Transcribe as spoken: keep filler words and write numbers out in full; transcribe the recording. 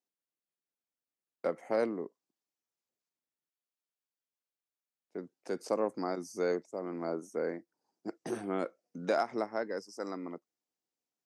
طب حلو. تت تتصرّف معاه إزاي وتتعامل معاه إزاي؟ ده أحلى حاجة أساسًا لمّا نت